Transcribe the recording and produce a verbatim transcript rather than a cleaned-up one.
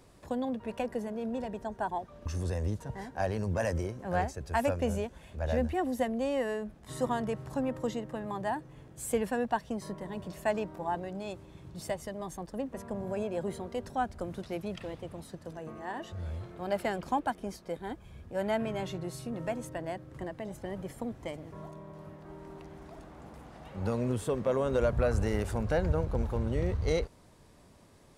Prenons depuis quelques années mille habitants par an. Je vous invite hein à aller nous balader ouais, avec cette Avec plaisir. Balade. Je veux bien vous amener euh, sur un des premiers projets du premier mandat. C'est le fameux parking souterrain qu'il fallait pour amener du stationnement en centre-ville, parce que comme vous voyez, les rues sont étroites, comme toutes les villes qui ont été construites au Moyen-Âge. Ouais. On a fait un grand parking souterrain et on a aménagé dessus une belle esplanade qu'on appelle l'esplanade des Fontaines. Donc nous sommes pas loin de la place des Fontaines, donc, comme convenu, et